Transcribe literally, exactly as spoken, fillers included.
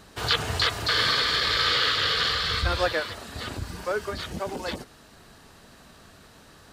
Sounds like a boat going to trouble like